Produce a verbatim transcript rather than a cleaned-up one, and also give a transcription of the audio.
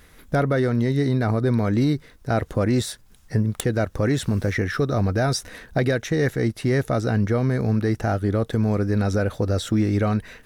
در بیانیه این نهاد مالی در پاریس که در پاریس منتشر شد آمده است اگرچه اف ای تی اف از انجام عمده تغییرات مورد نظر خود از سوی ایران